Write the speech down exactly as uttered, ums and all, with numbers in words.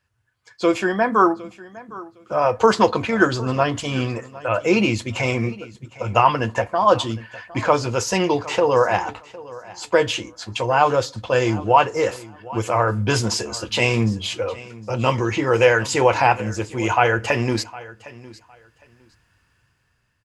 So if you remember, so if you remember uh, personal computers in the nineteen eighties became a dominant technology because of a single killer app, spreadsheets, which allowed us to play what if with our businesses, to change uh, a number here or there and see what happens if we hire ten new